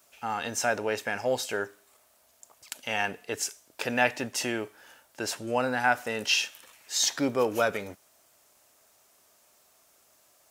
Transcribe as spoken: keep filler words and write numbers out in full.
uh, inside the waistband holster, and it's connected to this one and a half inch scuba webbing.